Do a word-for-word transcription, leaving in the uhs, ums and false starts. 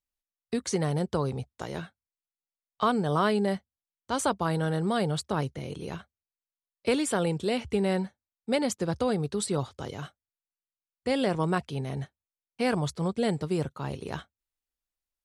Yksinäinen toimittaja. Anne Laine, tasapainoinen mainostaiteilija. Elisa Lind-Lehtinen, menestyvä toimitusjohtaja. Tellervo Mäkinen, hermostunut lentovirkailija.